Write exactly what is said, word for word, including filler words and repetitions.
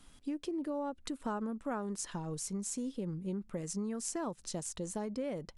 You can go up to Farmer Brown's house and see him in prison yourself, just as I did.